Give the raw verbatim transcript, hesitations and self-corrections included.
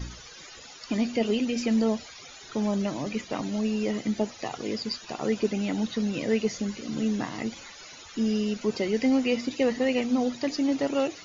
en este reel diciendo como no, que estaba muy impactado y asustado y que tenía mucho miedo y que se sentía muy mal. Y pucha, yo tengo que decir que a pesar de que a mí me gusta el cine de terror,